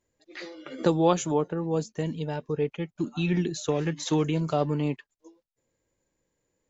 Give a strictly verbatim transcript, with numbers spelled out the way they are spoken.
The washed water was then evaporated to yield solid sodium carbonate.